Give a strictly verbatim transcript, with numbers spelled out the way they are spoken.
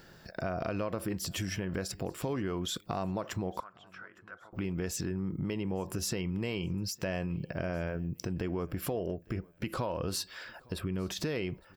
Uh, a lot of institutional investor portfolios are much more concentrated. They're probably invested in many more of the same names than um, than they were before, because, as we know today,